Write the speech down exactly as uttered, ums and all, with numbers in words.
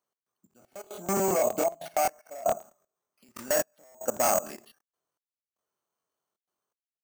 The first rule of Don't Fight Club is let's talk about it.